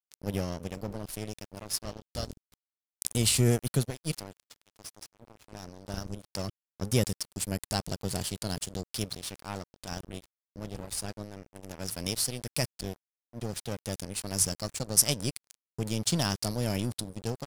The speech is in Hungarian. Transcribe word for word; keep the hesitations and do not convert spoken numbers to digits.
vagy a, vagy a gabonaféléket, mert azt hallottad. És uh, közben írtam, hogy azt, azt hogy elmondanám, hogy itt a, a dietetikus meg táplálkozási tanácsadó képzések állapotáról így Magyarországon nem nevezve név szerint, de kettő gyors történetem is van ezzel kapcsolatban. Az egyik, hogy én csináltam olyan YouTube videókat,